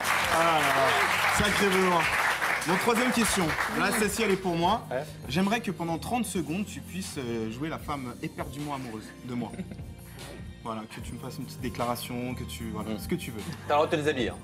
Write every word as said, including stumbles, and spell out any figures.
Ah là là, sacré Benoît. Bon, troisième question. Là, celle-ci, elle est pour moi. Ouais. J'aimerais que pendant trente secondes, tu puisses jouer la femme éperdument amoureuse de moi. Voilà, que tu me fasses une petite déclaration, que tu... Voilà, mmh. ce que tu veux. T'as le droit de te déshabiller. Hein.